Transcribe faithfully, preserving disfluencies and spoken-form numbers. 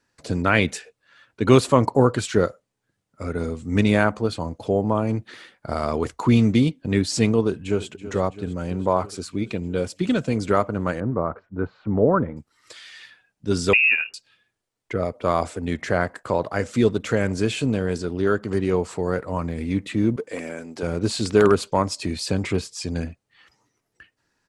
tonight, the Ghost Funk Orchestra out of Minneapolis on Coal Mine uh, with Queen Bee, a new single that just, just dropped just, in my inbox this week. And uh, speaking of things dropping in my inbox, this morning, the Zones dropped off a new track called I Feel the Transition. There is a lyric video for it on uh, YouTube, and uh, this is their response to centrists in a